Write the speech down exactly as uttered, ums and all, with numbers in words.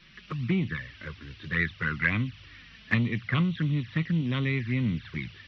Bizet opens today's program, and it comes from his second L'Arlésienne suite.